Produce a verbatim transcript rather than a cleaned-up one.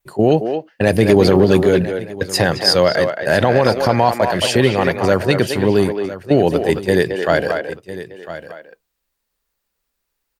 cool. And I think it was a really good attempt. So I, I don't want to come off like I'm shitting on it because I think it's really cool that they did it and tried it.